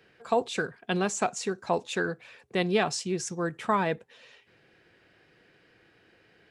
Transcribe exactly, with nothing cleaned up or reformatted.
culture. Unless that's your culture, then yes, use the word tribe.